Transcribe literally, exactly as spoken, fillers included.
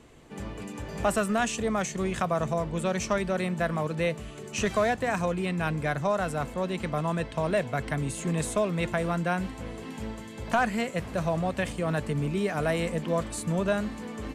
پس از نشر مشروع خبرها گزارش‌هایی داریم در مورد شکایت اهالی ننگرهار از افرادی که به نام طالب به کمیسیون صلح می‌پیوندند، طرح اتهامات خیانت ملی علیه ادوارد اسنودن